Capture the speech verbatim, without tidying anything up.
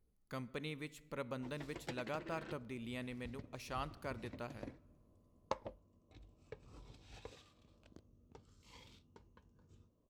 Company ਵਿੱਚ ਪ੍ਰਬੰਧਨ ਵਿੱਚ ਲਗਾਤਾਰ ਤਬਦੀਲੀਆਂ ਨੇ ਮੈਨੂੰ ਅਸ਼ਾਂਤ ਕਰ ਦਿੱਤਾ ਹੈ।